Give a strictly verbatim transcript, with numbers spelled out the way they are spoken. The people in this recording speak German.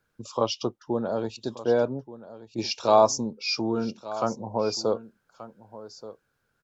Infrastrukturen errichtet werden, wie Straßen, Schulen, Krankenhäuser